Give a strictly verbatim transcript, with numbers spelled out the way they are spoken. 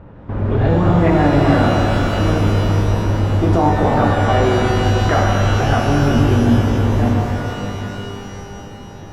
ทำยังไงอ่ะพี่จองตัวกลับไปกับสถาบันหญิง